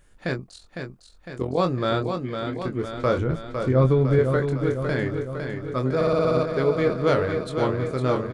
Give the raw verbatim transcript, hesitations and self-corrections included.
Hence, hence, hence, the one man, one man affected with pleasure, the other will be affected with pain, and uh, they will be at variance one with another.